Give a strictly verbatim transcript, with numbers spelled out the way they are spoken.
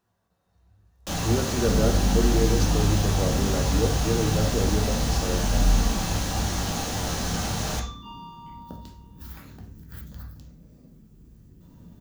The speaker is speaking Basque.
Unibertsitateak hori berezko egitekoa duela dio, gero idazle horietan zaretan.